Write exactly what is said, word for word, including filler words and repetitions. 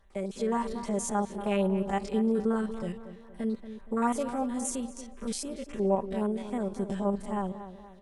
Then she laughed at herself again with that inward laughter, and, rising from her seat, proceeded to walk down the hill to the hotel.